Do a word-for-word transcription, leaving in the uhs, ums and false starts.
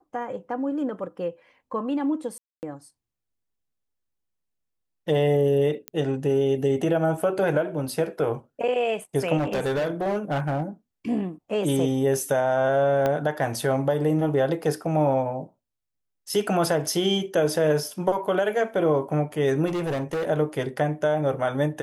Está, está muy lindo porque combina muchos sonidos. Eh, el de, de Tírame Fotos, el álbum, ¿cierto? Que es como Ese, tal el ese, álbum, ajá. ese. Y está la canción Baile Inolvidable, que es como, sí, como salsita, o sea, es un poco larga, pero como que es muy diferente a lo que él canta normalmente.